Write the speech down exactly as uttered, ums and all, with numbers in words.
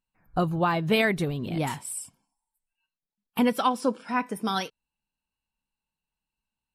of why they're doing it. Yes. And it's also practice, Molly.